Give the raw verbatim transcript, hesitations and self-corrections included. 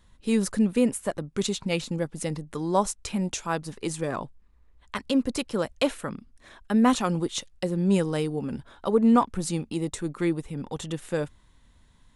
He was convinced that the British nation represented the lost ten tribes of Israel, and in particular Ephraim, a matter on which, as a mere laywoman, I would not presume either to agree with him or to defer.